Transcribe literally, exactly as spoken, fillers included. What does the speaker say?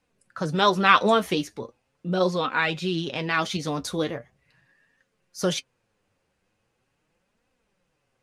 because Mel's not on Facebook. Mel's on I G, and now she's on Twitter. So she